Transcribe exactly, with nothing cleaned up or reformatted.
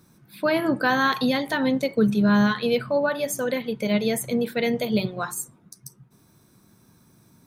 Fue educada y altamente cultivada y dejó varias obras literarias en diferentes lenguas.